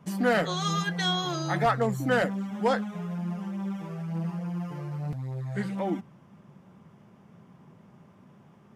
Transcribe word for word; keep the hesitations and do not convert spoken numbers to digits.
Snare. Oh no. I got no snare. What? It's oh.